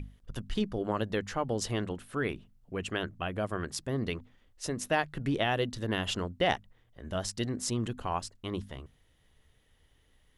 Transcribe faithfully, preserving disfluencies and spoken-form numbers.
but the people wanted their troubles handled free, which meant by government spending, since that could be added to the national debt and thus didn't seem to cost anything.